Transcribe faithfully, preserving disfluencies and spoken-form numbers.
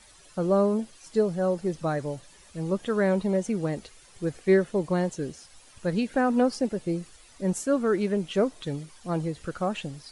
Alone, still held his Bible, and looked around him as he went, with fearful glances. But he found no sympathy, and Silver even joked him on his precautions.